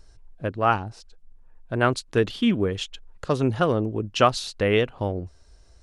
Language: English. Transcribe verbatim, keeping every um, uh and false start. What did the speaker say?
at last, announced that he wished Cousin Helen would just stay at home.